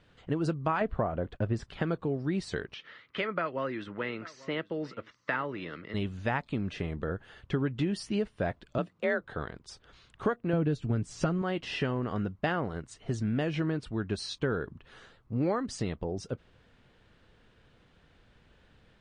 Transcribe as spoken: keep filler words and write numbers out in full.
and it was a byproduct of his chemical research. It came about while he was weighing samples of thallium in a vacuum chamber to reduce the effect of air currents. Crook noticed when sunlight shone on the balance, his measurements were disturbed. Warm samples